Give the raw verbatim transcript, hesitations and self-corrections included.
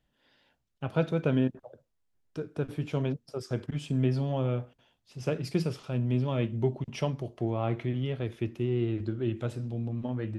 Après, toi, ta, mais- ta, ta future maison, ça serait plus une maison. Euh, c'est ça, est-ce que ça sera une maison avec beaucoup de chambres pour pouvoir accueillir et fêter et, de- et passer de bons moments avec